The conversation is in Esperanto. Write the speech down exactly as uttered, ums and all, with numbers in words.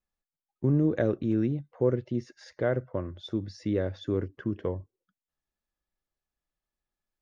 Unu el ili portis skarpon sub sia surtuto.